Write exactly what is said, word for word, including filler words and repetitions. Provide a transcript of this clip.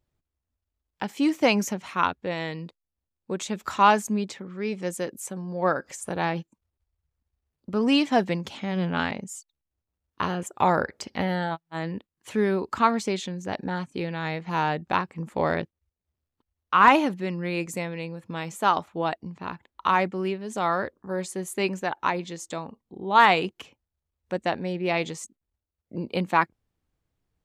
a few things have happened which have caused me to revisit some works that I believe have been canonized as art. And through conversations that Matthew and I have had back and forth, I have been re-examining with myself what, in fact, I believe is art versus things that I just don't like, but that maybe I just, in fact,